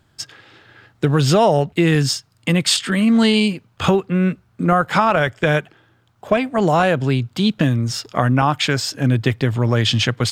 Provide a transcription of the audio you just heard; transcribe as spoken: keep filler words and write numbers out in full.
The result is an extremely potent narcotic that quite reliably deepens our noxious and addictive relationship with